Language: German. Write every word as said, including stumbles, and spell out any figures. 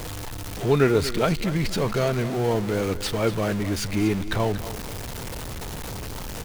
Ohne das Gleichgewichtsorgan im Ohr wäre zweibeiniges Gehen kaum